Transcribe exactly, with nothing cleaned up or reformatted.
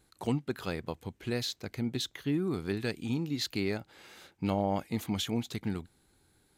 grundbegreber på plads, der kan beskrive, hvad der egentlig sker, når informationsteknologi